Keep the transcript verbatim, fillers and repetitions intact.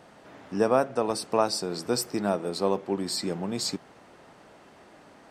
Llevat de les places destinades a la policia municipal,